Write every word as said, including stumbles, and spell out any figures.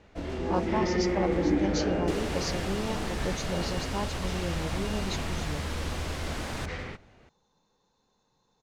El cas és que la presidència va dir que sabia que tots tres estats volien obrir una discussió.